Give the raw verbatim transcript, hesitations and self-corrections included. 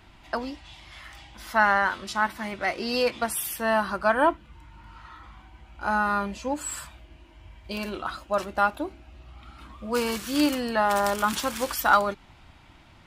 قوي، فمش عارفه هيبقى ايه، بس هجرب آه نشوف ايه الاخبار بتاعته. ودي اللانشات بوكس او